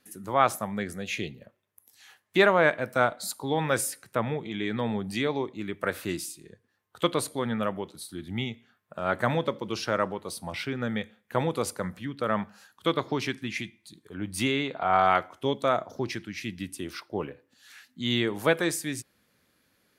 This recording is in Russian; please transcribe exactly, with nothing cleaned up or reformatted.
Два основных значения. Первое – это склонность к тому или иному делу или профессии. Кто-то склонен работать с людьми, кому-то по душе работа с машинами, кому-то с компьютером, кто-то хочет лечить людей, а кто-то хочет учить детей в школе. И в этой связи